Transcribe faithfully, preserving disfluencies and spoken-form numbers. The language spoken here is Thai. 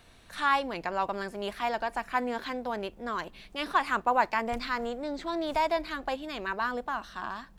ไข้เหมือนกับเรากำลังจะมีไข้แล้วก็จะคันเนื้อคันตัวนิดหน่อยงั้นขอถามประวัติการเดินทางนิดนึงช่วงนี้ได้เดินทางไปที่ไหนมาบ้างหรือเปล่าคะ